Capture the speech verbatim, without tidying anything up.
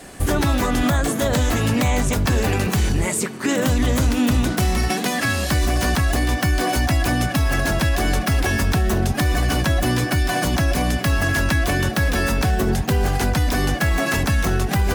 Tamamın nazlı nazik gülüm, nazik gülüm.